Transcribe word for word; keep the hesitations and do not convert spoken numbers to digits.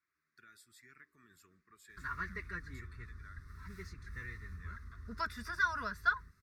Tras su cierre comenzó un proceso. 나갈 때까지 이렇게 한 대씩 기다려야 되는 거야? 오빠 주차 사오러 왔어?